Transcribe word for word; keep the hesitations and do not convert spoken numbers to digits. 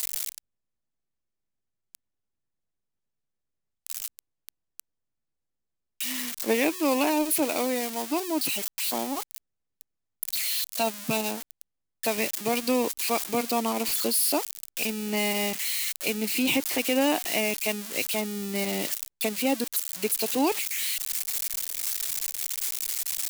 بجد والله عسل أوي، يعني موضوع مضحك فاهمة. طب طب برضو ف- برضو انا اعرف قصة ان ان في حتة كده، آه، كان كان آه، كان فيها دك- ديكتاتور.